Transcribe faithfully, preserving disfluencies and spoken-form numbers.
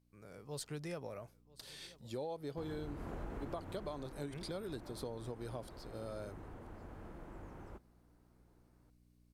Vad skulle det vara? Ja, vi har ju, vi backar bandet ytterligare lite så, så har vi haft eh,